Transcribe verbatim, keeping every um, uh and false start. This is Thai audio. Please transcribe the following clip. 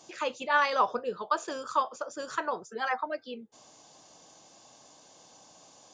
ใครคิดอะไรหรอก คนอื่นเขาก็ซื้อ เขา ซ ซื้อขนม ซื้ออะไรเข้ามากิน